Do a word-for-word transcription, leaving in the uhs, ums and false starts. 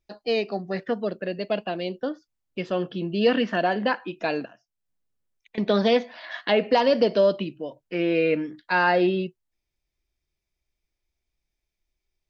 eh, compuesto por tres departamentos, que son Quindío, Risaralda y Caldas. Entonces, hay planes de todo tipo. Eh, hay